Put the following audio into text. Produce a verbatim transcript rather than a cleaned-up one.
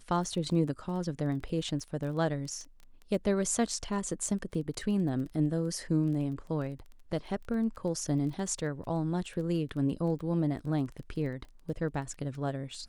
Fosters knew the cause of their impatience for their letters, yet there was such tacit sympathy between them and those whom they employed, that Hepburn, Coulson, and Hester were all much relieved when the old woman at length appeared, with her basket of letters.